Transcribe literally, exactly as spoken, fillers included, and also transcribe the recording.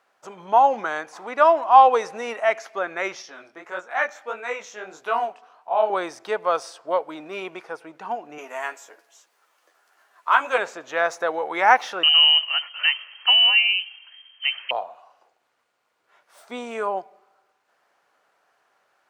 moments, we don't always need explanations, because explanations don't always give us what we need, because we don't need answers. I'm going to suggest that what we actually feel